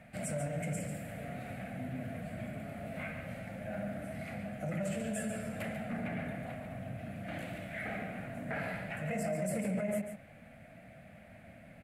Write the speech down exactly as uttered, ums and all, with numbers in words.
Sounds interesting. Other questions? Okay, so I guess we can break.